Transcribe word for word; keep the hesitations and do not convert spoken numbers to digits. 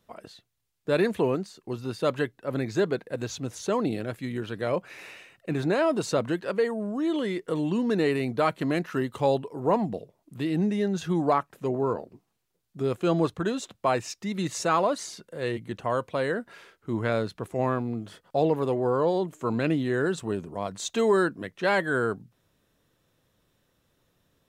That influence was the subject of an exhibit at the Smithsonian a few years ago and is now the subject of a really illuminating documentary called Rumble, The Indians Who Rocked the World. The film was produced by Stevie Salas, a guitar player who has performed all over the world for many years with Rod Stewart, Mick Jagger,